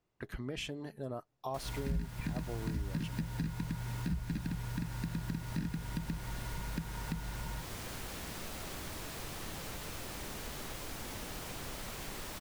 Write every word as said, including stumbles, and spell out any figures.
a commission in an Austrian cavalry regiment.